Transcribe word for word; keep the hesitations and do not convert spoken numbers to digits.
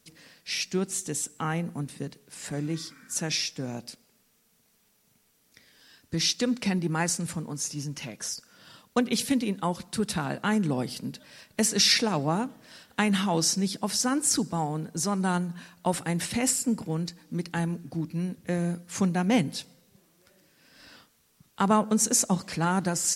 stürzt es ein und wird völlig zerstört. Bestimmt kennen die meisten von uns diesen Text. Und ich finde ihn auch total einleuchtend. Es ist schlauer, ein Haus nicht auf Sand zu bauen, sondern auf einen festen Grund mit einem guten äh, Fundament. Aber uns ist auch klar, dass